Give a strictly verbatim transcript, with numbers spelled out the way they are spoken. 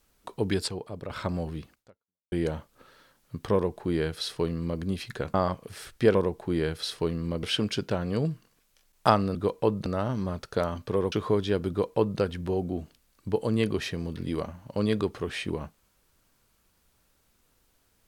obiecał Abrahamowi. Ja prorokuje w swoim Magnificat, a prorokuje w swoim pierwszym czytaniu. Anna go odda, matka prorok przychodzi, aby go oddać Bogu, bo o niego się modliła, o niego prosiła.